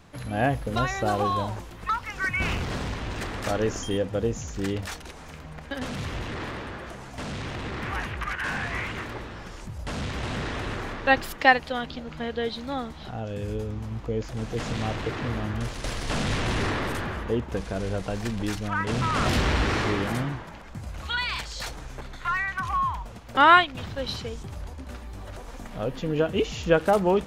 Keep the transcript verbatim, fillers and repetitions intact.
É, começaram já. Parecia, parecia. Será que os caras estão aqui no corredor de novo? Cara, eu não conheço muito esse mapa aqui não, né? Eita, cara, já tá de bisão ali. Ai, me flechei. Ó, o time já... Ixi, já acabou.